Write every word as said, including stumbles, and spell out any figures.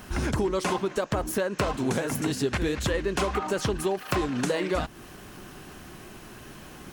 Cooler Spruch mit der Plazenta, du hässliche Bitch. Ey, den Joke gibt es schon so viel länger.